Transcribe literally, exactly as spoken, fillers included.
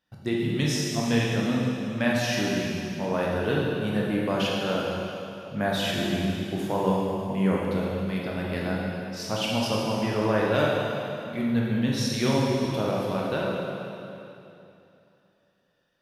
Dediğimiz Amerika'nın mass shooting olayları, yine bir başka mass shooting Buffalo, New York'ta meydana gelen saçma sapan bir olayla gündemimiz yoğun bu taraflarda.